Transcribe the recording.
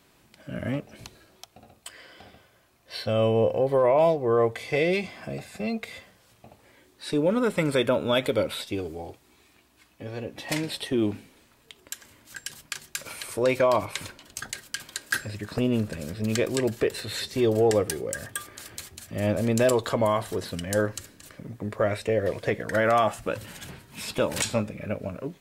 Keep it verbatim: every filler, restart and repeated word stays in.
Alright. So overall, we're okay, I think. See, one of the things I don't like about steel wool is that it tends to flake off as you're cleaning things, and you get little bits of steel wool everywhere. And I mean, that'll come off with some air, some compressed air, it'll take it right off, but still, it's something I don't want to,